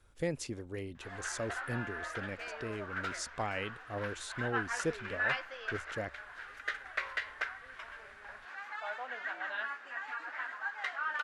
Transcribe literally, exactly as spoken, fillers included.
Fancy the rage of the South Enders the next day when they spied our snowy citadel with Jack.